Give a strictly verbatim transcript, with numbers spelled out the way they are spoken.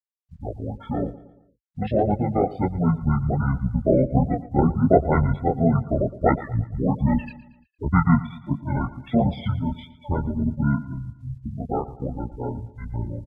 Now watch out. Just one of the things about Simulate's made money as a developer, the, the idea behind it is not really from a question, it's more just, I think it's, and I can sort of see this trend a little bit in, in the back corner of that email.